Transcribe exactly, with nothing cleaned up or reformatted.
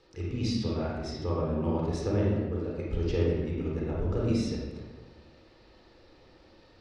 epistola che si trova nel Nuovo Testamento, quella che precede il libro dell'Apocalisse,